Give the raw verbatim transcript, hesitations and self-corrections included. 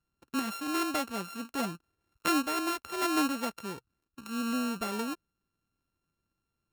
मासे मानबायग्रा जिब दं। आं दा मा खालामनांगौ जाखो? गिलु-बालु।